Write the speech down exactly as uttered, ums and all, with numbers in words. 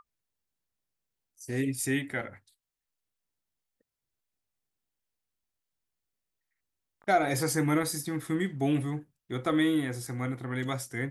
Sei, sei, cara. Cara, essa semana eu assisti um filme bom, viu? Eu também, essa semana, eu trabalhei bastante.